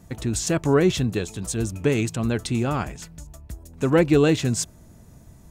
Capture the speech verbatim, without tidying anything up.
to separation distances based on their T Is. The regulations